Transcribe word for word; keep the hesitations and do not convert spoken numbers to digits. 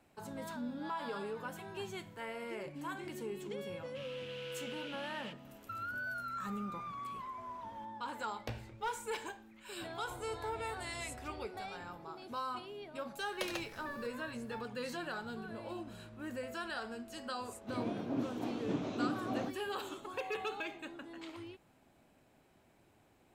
나중에 정말 여유가 생기실 때 사는 게 제일 좋으세요. 지금은 아닌 것 같아요. 맞아. 버스 버스 타면은 그런 거 있잖아요. 막, 막 옆자리 하고 내 자리인데 막 내 자리 안 앉으면 어? 왜 내 자리 안 앉지? 나, 나 뭔가 되게 나한테 냄새나 이러고 있잖아.